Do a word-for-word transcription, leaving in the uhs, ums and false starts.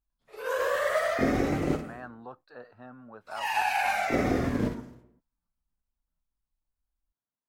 The man looked at him without responding.